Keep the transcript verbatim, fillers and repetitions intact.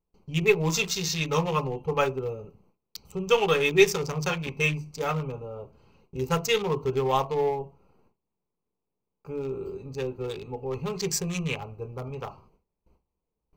이백오십 씨씨 넘어가는 오토바이들은 순정으로 에이비에스가 장착이 되어 있지 않으면은 이사찜으로 들여와도 그 이제 그 뭐 형식 승인이 안 된답니다.